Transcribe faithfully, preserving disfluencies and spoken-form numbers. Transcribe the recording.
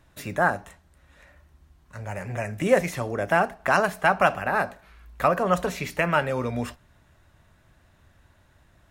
universitat. Amb garanties i seguretat cal estar preparat. Cal que el nostre sistema neuromuscular